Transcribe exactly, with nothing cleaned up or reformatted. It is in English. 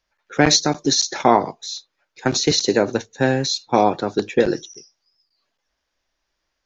"Crest of the Stars" consisted of the first part of the trilogy.